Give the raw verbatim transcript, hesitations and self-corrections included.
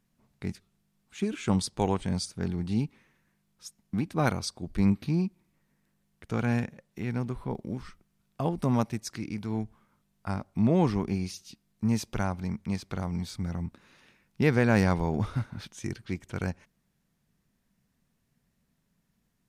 keď v širšom spoločenstve ľudí vytvára skupinky, ktoré jednoducho už automaticky idú a môžu ísť nesprávnym, nesprávnym smerom. Je veľa javov v cirkvi, ktoré